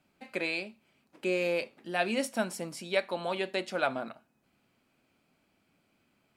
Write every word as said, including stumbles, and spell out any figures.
cree que la vida es tan sencilla como yo te echo la mano.